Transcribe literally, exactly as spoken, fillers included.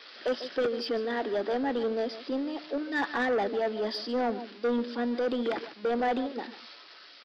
Expedicionaria de Marines tiene una ala de aviación de infantería de marina.